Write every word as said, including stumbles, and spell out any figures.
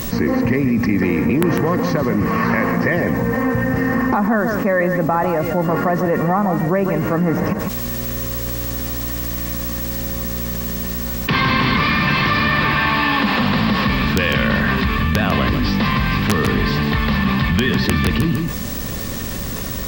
This is K E T V News Watch seven at ten. A hearse carries the body of former President Ronald Reagan from his... Fair, balanced, first. This is the key.